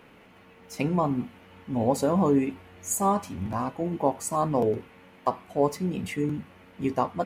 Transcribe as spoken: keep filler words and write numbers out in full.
請問我想去沙田亞公角山路突破青年村要搭乜嘢